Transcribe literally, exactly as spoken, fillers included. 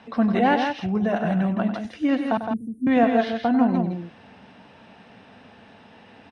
Sekundärspule eine um ein Vielfaches höhere Spannung.